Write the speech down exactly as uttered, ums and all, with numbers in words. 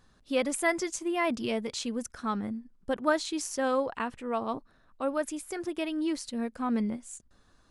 He had assented to the idea that she was common, but was she so, after all, or was he simply getting used to her commonness?